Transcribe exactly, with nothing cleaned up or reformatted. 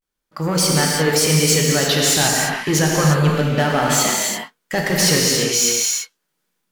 К восемь, а то и в семьдесят два часа, и законам не поддавался, как и все здесь.